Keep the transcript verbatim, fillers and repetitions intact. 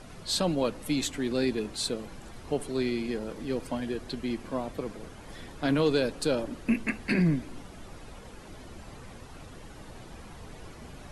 somewhat feast related, so hopefully uh, you'll find it to be profitable. I know that uh,